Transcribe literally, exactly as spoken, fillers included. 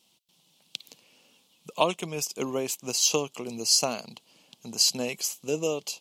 The alchemist erased the circle in the sand, and the snakes slithered